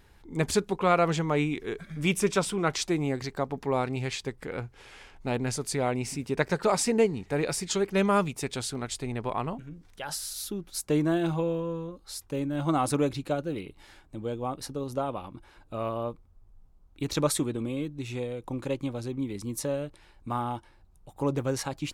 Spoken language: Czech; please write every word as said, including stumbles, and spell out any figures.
nepředpokládám, že mají více času na čtení, jak říká populární hashtag na jedné sociální síti, tak, tak to asi není. Tady asi člověk nemá více času na čtení, nebo ano? Já jsem stejného, stejného názoru, jak říkáte vy, nebo jak vám se to zdávám. Uh, je třeba si uvědomit, že konkrétně vazební věznice má okolo devadesát čtyři